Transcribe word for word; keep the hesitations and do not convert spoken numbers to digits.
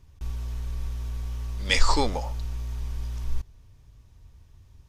Mejumo.